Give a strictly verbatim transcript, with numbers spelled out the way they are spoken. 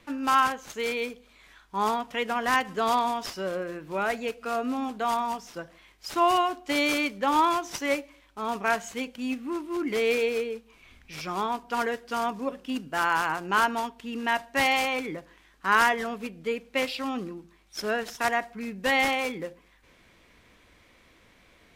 Massé, entrez dans la danse, voyez comme on danse, sautez, dansez, embrassez qui vous voulez. J'entends le tambour qui bat, maman qui m'appelle, allons vite, dépêchons-nous, ce sera la plus belle.